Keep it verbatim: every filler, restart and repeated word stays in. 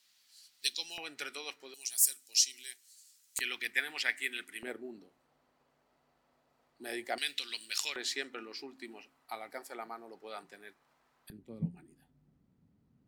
de cómo entre todos podemos hacer posible que lo que tenemos aquí en el primer mundo, medicamentos los mejores, siempre los últimos, al alcance de la mano, lo puedan tener en toda la humanidad.